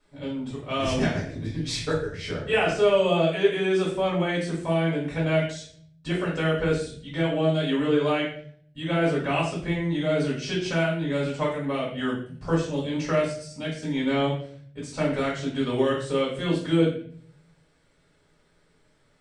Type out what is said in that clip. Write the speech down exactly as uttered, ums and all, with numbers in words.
And um, yeah, sure, sure. Yeah, so uh, it, it is a fun way to find and connect different therapists. You get one that you really like. You guys are gossiping. You guys are chit-chatting. You guys are talking about your personal interests. Next thing you know, it's time to actually do the work. So it feels good